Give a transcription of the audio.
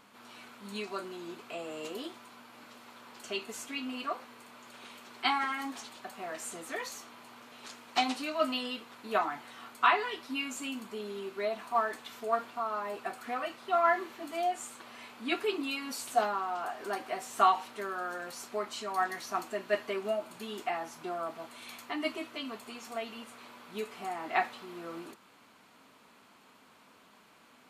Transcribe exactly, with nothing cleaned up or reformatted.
You will need a tapestry needle and a pair of scissors, and you will need yarn. I like using the Red Heart four ply acrylic yarn for this. You can use uh, like a softer sports yarn or something, but they won't be as durable. And the good thing with these ladies, you can, after you